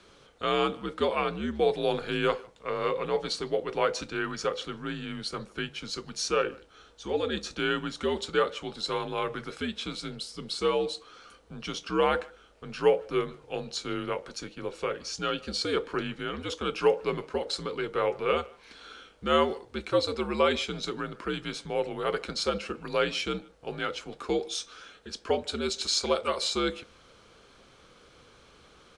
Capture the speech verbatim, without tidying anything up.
And we've got our new model on here, uh, and obviously what we'd like to do is actually reuse them features that we'd saved. So all I need to do is go to the actual design library, the features themselves, and just drag and drop them onto that particular face. Now you can see a preview, and I'm just going to drop them approximately about there. Now, because of the relations that were in the previous model, we had a concentric relation on the actual cuts. It's prompting us to select that circular.